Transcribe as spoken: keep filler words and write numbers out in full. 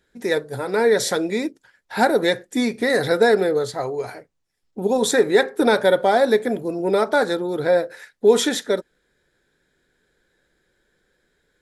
या गाना या संगीत हर व्यक्ति के हृदय में बसा हुआ है। वो उसे व्यक्त ना कर पाए लेकिन गुनगुनाता जरूर है, कोशिश कर